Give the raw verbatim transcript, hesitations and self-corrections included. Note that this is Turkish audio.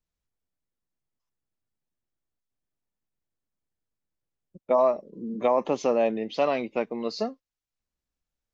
Gal Galatasaraylıyım. Sen hangi takımlısın?